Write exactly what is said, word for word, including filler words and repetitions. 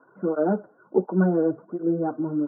olarak okuma yaratıcılığı yapmamız